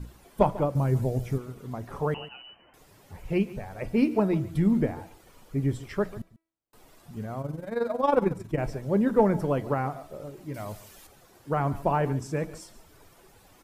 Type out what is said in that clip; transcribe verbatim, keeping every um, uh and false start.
fuck up my vulture or my crate. I hate that. I hate when they do that. They just trick me. You know, and a lot of it's guessing. When you're going into like round, uh, you know, round five and six,